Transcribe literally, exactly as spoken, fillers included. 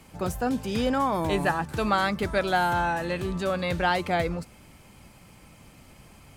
Costantino. Esatto, ma anche per la, la religione ebraica e musulmana.